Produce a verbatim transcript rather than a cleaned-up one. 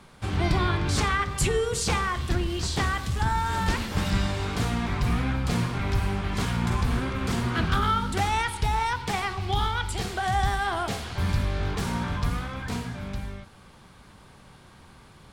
One shot, two shot, three shot floor. I'm all dressed up and wanting more.